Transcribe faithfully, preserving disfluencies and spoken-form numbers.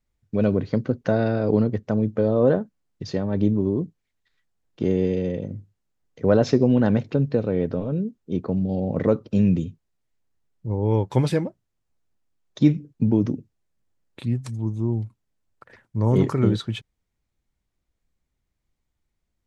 Bueno, por ejemplo, está uno que está muy pegado ahora, que se llama Kid Voodoo, que igual hace como una mezcla entre reggaetón y como rock indie. Oh, ¿cómo se llama? Kid Voodoo. Kid Voodoo. No, Y, nunca lo había y escuchado.